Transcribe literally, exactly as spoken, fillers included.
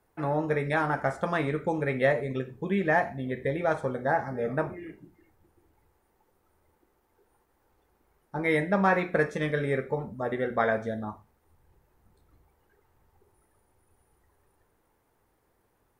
நோங்கிறீங்க, ஆனால் கஷ்டமாக இருக்குங்கிறீங்க. எங்களுக்கு புரியல, நீங்கள் தெளிவாக சொல்லுங்கள். அங்கே எந்த அங்கே எந்த மாதிரி பிரச்சனைகள் இருக்கும் வடிவேல் பாலாஜி அண்ணா?